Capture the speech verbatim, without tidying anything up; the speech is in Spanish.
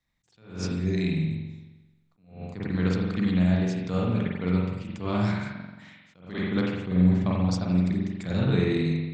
Así de como que primero son criminales y todo, me recuerda un poquito a esa película que fue muy famosa, muy criticada de